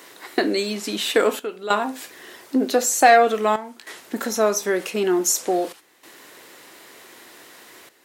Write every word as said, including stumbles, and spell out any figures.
an easy, sheltered life and just sailed along because I was very keen on sport.